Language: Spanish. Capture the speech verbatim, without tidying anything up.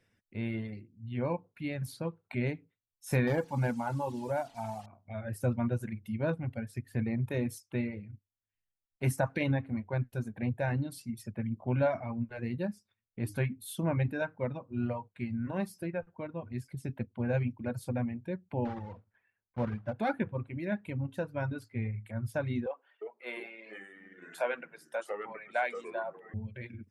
Eh, yo pienso que se debe poner mano dura a, a estas bandas delictivas. Me parece excelente este, esta pena que me cuentas de treinta años y se te vincula a una de ellas. Estoy sumamente de acuerdo. Lo que no estoy de acuerdo es que se te pueda vincular solamente por, por el tatuaje, porque mira que muchas bandas que, que han salido eh, saben representarse por el águila, por el